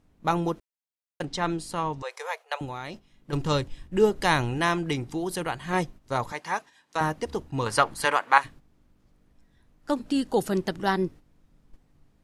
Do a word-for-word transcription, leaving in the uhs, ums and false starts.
bằng một phần trăm so với kế hoạch năm ngoái, đồng thời đưa cảng Nam Đình Vũ giai đoạn hai vào khai thác và tiếp tục mở rộng giai đoạn ba. Công ty cổ phần tập đoàn